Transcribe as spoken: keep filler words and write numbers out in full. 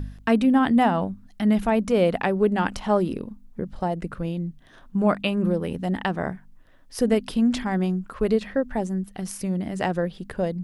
"I do not know, and if I did, I would not tell you," replied the queen, more angrily than ever, so that King Charming quitted her presence as soon as ever he could.